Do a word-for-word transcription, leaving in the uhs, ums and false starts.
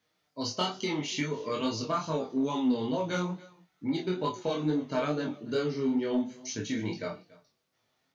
Ostatkiem sił rozwahał ułomną nogę, niby potwornym taranem uderzył nią w przeciwnika.